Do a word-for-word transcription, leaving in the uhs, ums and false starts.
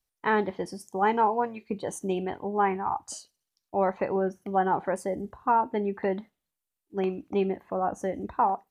And if this was the line art one, you could just name it line art. Or if it was the line art for a certain part, then you could name, name it for that certain part.